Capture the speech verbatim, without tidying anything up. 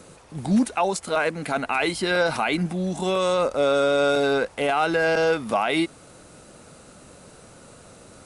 Gut austreiben kann Eiche, Hainbuche, äh, Erle, Weid.